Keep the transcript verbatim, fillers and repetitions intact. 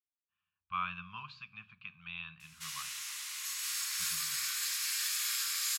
by the most significant man in her life, which is me.